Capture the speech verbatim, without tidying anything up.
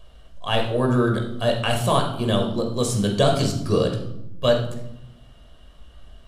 I ordered, I, I thought, you know, l- listen, the duck is good, but